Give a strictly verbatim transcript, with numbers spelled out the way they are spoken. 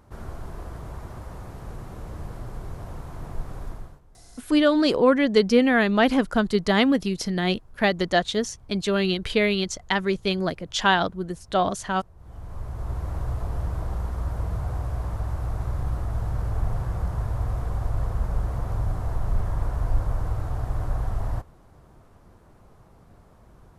"If we'd only ordered the dinner, I might have come to dine with you tonight," cried the Duchess, enjoying and peering into everything like a child with its doll's house.